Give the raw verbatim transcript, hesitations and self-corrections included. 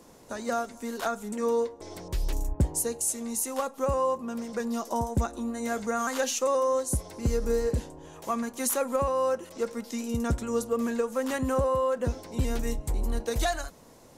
Tiredville Avenue. Sexy, me see what problem. Me bring you over in your brand, your shows, baby. Why make you so road? You're pretty in a clothes, but me love when you know that, baby. It not take you